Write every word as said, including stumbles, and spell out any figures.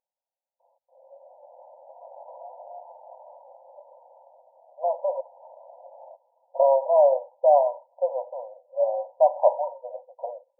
呃，那像这个是呃，像跑步这个是可以